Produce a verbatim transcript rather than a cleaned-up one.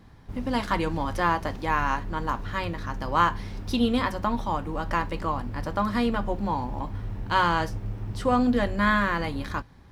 ไม่เป็นไรค่ะเดี๋ยวหมอจะจัดยานอนหลับให้นะคะแต่ว่าทีนี้เนี่ยอาจจะต้องขอดูอาการไปก่อนอาจจะต้องให้มาพบหมออ่าช่วงเดือนหน้าอะไรอย่างงี้ค่ะ